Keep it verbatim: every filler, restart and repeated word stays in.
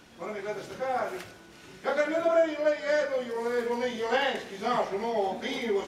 Ona mi gleda šta kaže. Ja kad mi odobravim jedan ili lenski, znaš, ono, pivo,